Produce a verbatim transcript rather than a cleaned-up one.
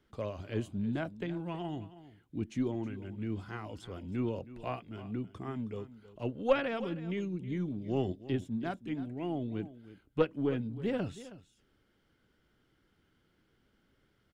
Because there's nothing wrong with you owning a new house or a new apartment, a new condo, or whatever new you want. There's nothing wrong with it. But when this